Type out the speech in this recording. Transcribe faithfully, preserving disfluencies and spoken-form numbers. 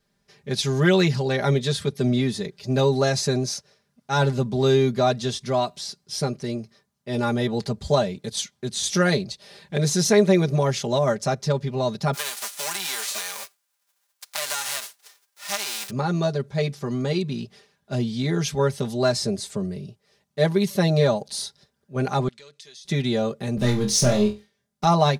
It's really hilarious. I mean, just with the music, no lessons, out of the blue, God just drops something and I'm able to play. It's it's strange. And it's the same thing with martial arts. I tell people all the time, I've been in it for forty years now, and I have paid, my mother paid for maybe a year's worth of lessons for me. Everything else, when I would go to a studio and they would say, I like